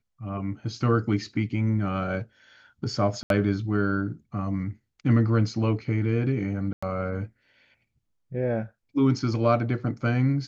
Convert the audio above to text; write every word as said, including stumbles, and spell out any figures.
Um, historically speaking, uh, the South Side is where um, immigrants located, and uh, yeah, influences a lot of different things.